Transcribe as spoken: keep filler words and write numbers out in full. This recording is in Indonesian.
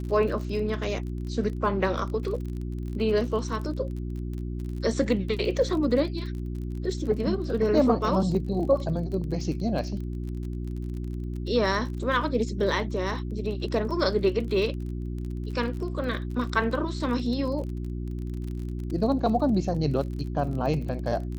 point of view-nya kayak sudut pandang aku tuh di level satu tuh eh, segede itu samudranya. Terus tiba-tiba pas udah Tapi level emang, emang paus, gitu, oh emang gitu basicnya nggak sih? iya, cuman aku jadi sebel aja. Jadi ikanku nggak gede-gede, ikanku kena makan terus sama hiu. Itu kan kamu kan bisa nyedot ikan lain kan, kayak